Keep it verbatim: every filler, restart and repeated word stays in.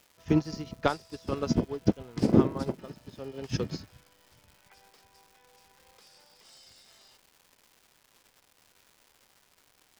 fühlen sie sich ganz besonders wohl drinnen, haben einen ganz besonderen Schutz.